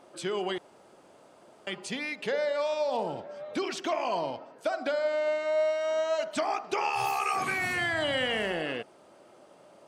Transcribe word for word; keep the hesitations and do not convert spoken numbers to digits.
Two we T K O Duško Thunder Todorović.